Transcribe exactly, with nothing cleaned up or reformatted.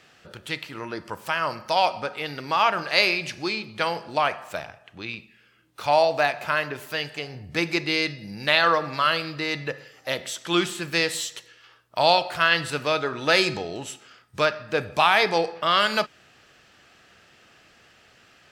a particularly profound thought, but in the modern age, we don't like that. We call that kind of thinking bigoted, narrow-minded, exclusivist, all kinds of other labels, but the Bible un